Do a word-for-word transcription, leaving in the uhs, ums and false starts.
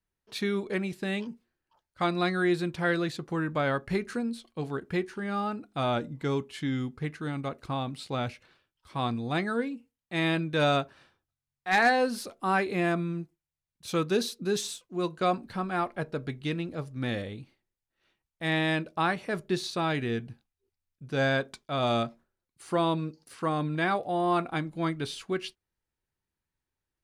to anything, Conlangery is entirely supported by our patrons over at Patreon. Uh, go to patreon.com slash Conlangery. And uh, as I am, so this this will come, come out at the beginning of May. And I have decided that uh, from from now on, I'm going to switch